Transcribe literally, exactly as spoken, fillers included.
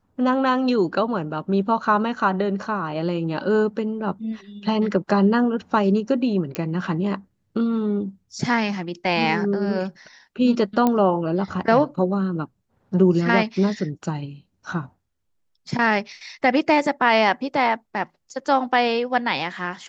นั่งนั่งอยู่ก็เหมือนแบบมีพ่อค้าแม่ค้าเดินขายอะไรอย่างเงี้ยเออเป็นแบบอืแพลนกับม การนั่งรถไฟนี่ก็ดีเหมือนกันนะคะเนี่ยอืมใช่ค่ะพี่แต่อืมเออพี่อืมจะต้องลองแล้วล่ะค่ะแล้วแอมเพราะว่าแบบดูแล้วใช่แบบน่าสนใจค่ะ ใช่แต่พี่แต่จะไปอ่ะพี่แต่แบบจะจองไปวันไหนอะคะ